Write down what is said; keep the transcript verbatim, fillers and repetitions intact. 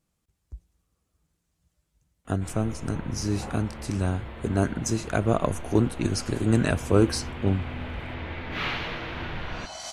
Anfangs nannten sie sich Antilla, benannten sich aber aufgrund ihres geringen Erfolgs um.